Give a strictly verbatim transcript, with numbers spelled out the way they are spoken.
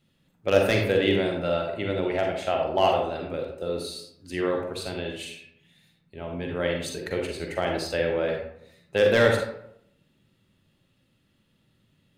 But I think that even the even though we haven't shot a lot of them, but those zero percentage, you know, mid range that coaches are trying to stay away, there there's